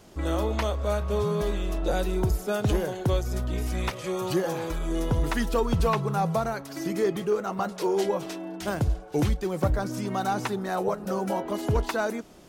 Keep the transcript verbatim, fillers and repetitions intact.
Mficho we job on a barrack, sige bido na man over. Oh, we think we vacancy man, I say me I want no more, cause what shall you?